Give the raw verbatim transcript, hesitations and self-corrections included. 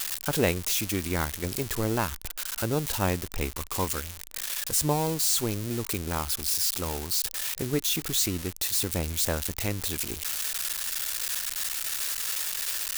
At length she drew the article into her lap and untied the paper covering. A small swing looking-glass was disclosed, in which she proceeded to survey herself attentively.